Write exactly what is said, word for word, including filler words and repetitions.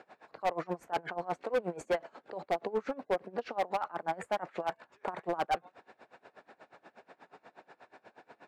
Құтқару жұмыстарын жалғастыру немесе тоқтату үшін қорытынды шығаруға арнайы сарапшылар тартылады.